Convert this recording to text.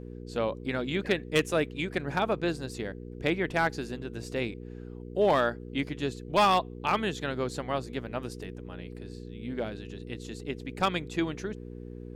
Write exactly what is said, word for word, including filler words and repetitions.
So, you know, you can, it's like you can have a business here, pay your taxes into the state, or you could just, well, I'm just going to go somewhere else and give another state the money because you guys are just, it's just, it's becoming too intrusive.